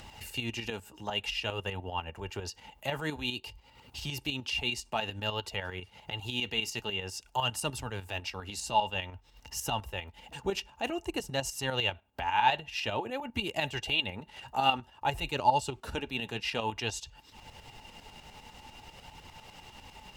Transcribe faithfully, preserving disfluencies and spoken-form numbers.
fugitive-like show they wanted, which was every week he's being chased by the military, and he basically is on some sort of adventure. He's solving something, which I don't think is necessarily a bad show, and it would be entertaining. Um, I think it also could have been a good show just